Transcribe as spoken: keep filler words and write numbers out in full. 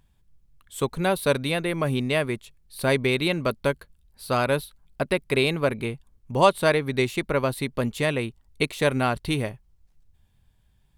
ਸੁਖਨਾ ਸਰਦੀਆਂ ਦੇ ਮਹੀਨਿਆਂ ਵਿੱਚ ਸਾਈਬੇਰੀਅਨ ਬੱਤਖ, ਸਾਰਸ ਅਤੇ ਕ੍ਰੇਨ ਵਰਗੇ ਬਹੁਤ ਸਾਰੇ ਵਿਦੇਸ਼ੀ ਪ੍ਰਵਾਸੀ ਪੰਛੀਆਂ ਲਈ ਇੱਕ ਸ਼ਰਨਾਰਥੀ ਹੈ।